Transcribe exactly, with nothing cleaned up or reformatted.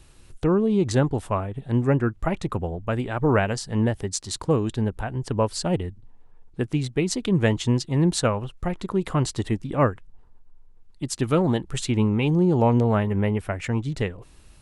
thoroughly exemplified and rendered practicable by the apparatus and methods disclosed in the patents above cited, that these basic inventions in themselves practically constitute the art, its development proceeding mainly along the line of manufacturing detail.